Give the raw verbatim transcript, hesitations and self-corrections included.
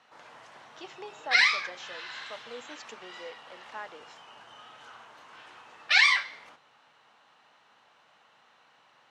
Give me some suggestions for places to visit in Cardiff.